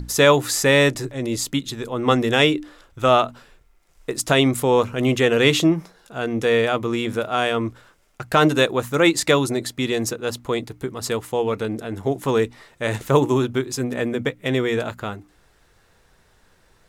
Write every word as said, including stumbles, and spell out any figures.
himself said in his speech on Monday night that it's time for a new generation, and uh, I believe that I am a candidate with the right skills and experience at this point to put myself forward and, and hopefully uh, fill those boots in, in the any way that I can.